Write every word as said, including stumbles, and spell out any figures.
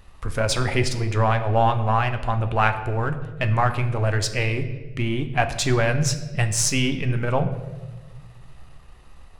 Professor, hastily drawing a long line upon the blackboard and marking the letters A, B at the two ends, and C in the middle.